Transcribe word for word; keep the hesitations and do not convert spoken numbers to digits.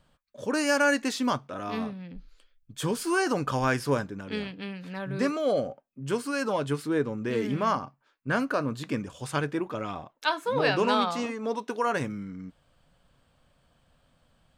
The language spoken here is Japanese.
これやられてしまったら、うん、ジョス・ウェイドンかわいそうやんってなるやん、うんうん、なる。でもジョス・ウェイドンはジョス・ウェイドンで、うん、今なんかの事件で干されてるから、あ、そうやな、もうどの道戻ってこられへん。